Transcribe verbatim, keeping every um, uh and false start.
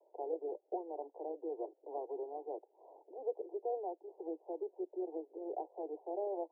коллегой Омером Карабегом два года назад. Гибет детально описывает события первых дней осады Сараева